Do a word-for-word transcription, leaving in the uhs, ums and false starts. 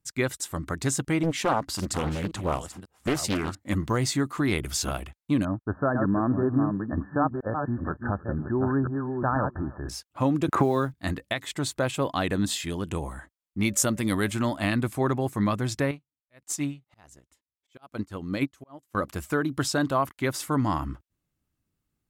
gifts from participating shops until May twelfth. This year, embrace your creative side. You know, the side your mom gave you, and shop Etsy for custom jewelry, style pieces, home decor, and extra special items she'll adore. Need something original and affordable for Mother's Day? Etsy has it. Shop until May twelfth for up to thirty percent off gifts for mom.